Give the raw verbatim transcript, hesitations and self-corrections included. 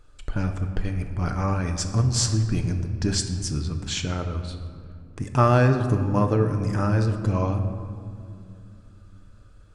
Path of pain, my eyes unsleeping in the distances of the shadows, the eyes of the Mother and the eyes of God.